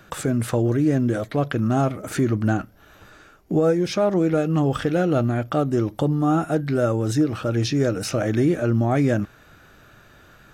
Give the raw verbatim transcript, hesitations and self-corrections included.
فوري لإطلاق النار في لبنان. ويشار إلى أنه خلال انعقاد القمة أدلى وزير الخارجية الإسرائيلي المعين